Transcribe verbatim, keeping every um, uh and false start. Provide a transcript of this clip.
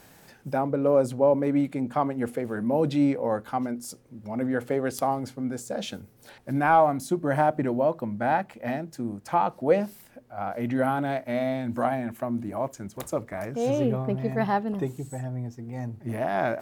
down below as well. Maybe you can comment your favorite emoji or comment one of your favorite songs from this session. And now I'm super happy to welcome back and to talk with uh, Adriana and Brian from the Altons. What's up, guys? Hey, How's it going, thank man? you for having us. Thank you for having us again. Yeah,